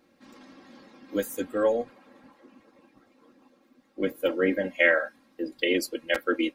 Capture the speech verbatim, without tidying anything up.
With the girl with the raven hair, his days would never be